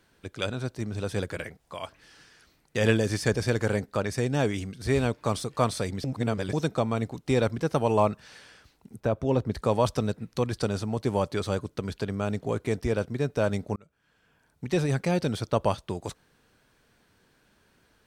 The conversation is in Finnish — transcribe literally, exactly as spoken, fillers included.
Eli kyllä aina syöt ihmisellä selkärenkkaa. Ja edelleen siis se, että selkärenkkaa, niin se ei näy, ihmis- se ei näy kanssa, kanssa ihmisen. Muutenkaan mä en niin tiedä, mitä tavallaan tämä puolet, mitkä on vastanneet todistaneensa motivaatiosaikuttamista, niin mä en niin oikein tiedä, että miten, tämä, niin kuin, miten se ihan käytännössä tapahtuu, koska